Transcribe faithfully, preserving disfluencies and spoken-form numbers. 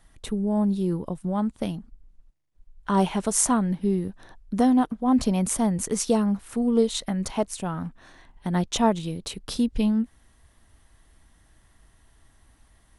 to warn you of one thing. I have a son who, though not wanting in sense, is young, foolish, and headstrong, and I charge you to keep him